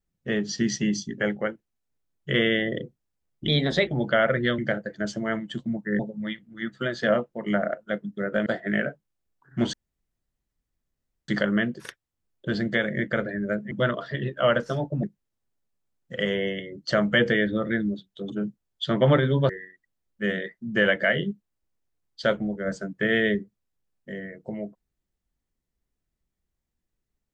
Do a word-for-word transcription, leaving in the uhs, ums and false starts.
Eh, sí, sí, sí, tal cual. Eh, y no sé, como cada región, Cartagena se mueve mucho como que como muy, muy influenciada por la, la cultura también que genera musicalmente. Entonces en, Car- en Cartagena, bueno, ahora estamos como eh, champeta y esos ritmos, entonces son como ritmos de, de la calle, o sea, como que bastante, eh, como